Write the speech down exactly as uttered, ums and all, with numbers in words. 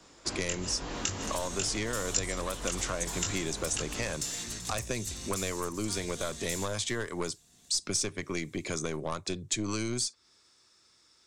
games all this year, or are they going to let them try and compete as best they can? I think when they were losing without Dame last year, it was specifically because they wanted to lose.